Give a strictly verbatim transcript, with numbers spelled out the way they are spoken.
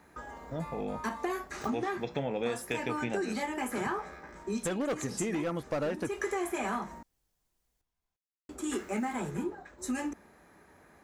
¿O vos, vos cómo lo ves? ¿Qué, qué opinas? Seguro que sí, digamos, para este...